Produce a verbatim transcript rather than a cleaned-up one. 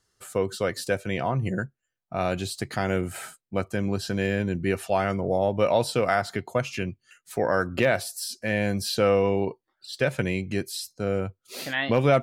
folks like Stephanie on here, uh, just to kind of let them listen in and be a fly on the wall, but also ask a question for our guests. And so Stephanie gets the Can I, lovely